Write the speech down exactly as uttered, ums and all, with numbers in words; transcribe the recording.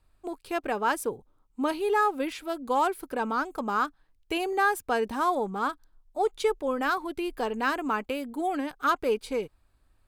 મુખ્ય પ્રવાસો મહિલા વિશ્વ ગોલ્ફ ક્રમાંકમાં તેમના સ્પર્ધાઓમાં ઉચ્ચ પૂર્ણાહુતિ કરનાર માટે ગુણ આપે છે.